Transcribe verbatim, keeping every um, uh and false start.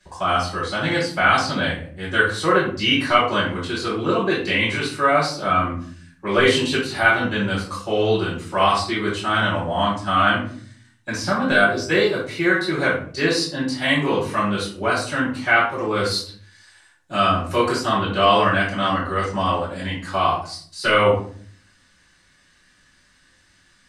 Class first. I think it's fascinating. Eh, They're sort of decoupling, which is a little bit dangerous for us. Um, relationships haven't been this cold and frosty with China in a long time. And some of that is they appear to have disentangled from this Western capitalist uh, focus on the dollar and economic growth model at any cost. So